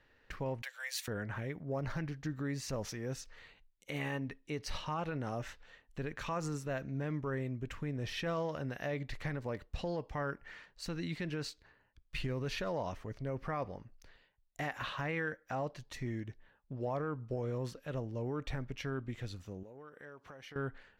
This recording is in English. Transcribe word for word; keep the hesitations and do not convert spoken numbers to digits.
twelve degrees Fahrenheit, one hundred degrees Celsius, and it's hot enough that it causes that membrane between the shell and the egg to kind of like pull apart so that you can just peel the shell off with no problem. At higher altitude, water boils at a lower temperature because of the lower air pressure,